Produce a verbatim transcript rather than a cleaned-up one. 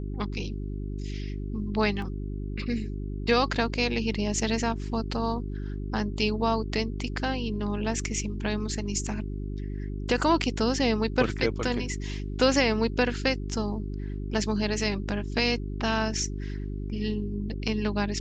Ok, bueno, yo creo que elegiría hacer esa foto antigua, auténtica y no las que siempre vemos en Instagram. Ya como que todo se ve muy ¿Por qué? perfecto ¿Por en qué? is- todo se ve muy perfecto. Las mujeres se ven perfectas, l- en lugares